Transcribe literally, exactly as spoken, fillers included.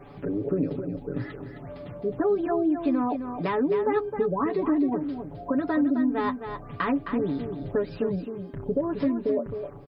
というふうに思います。伊藤洋一のラウンドアップワールドニュース。この番組は アイティー、都心、不動産で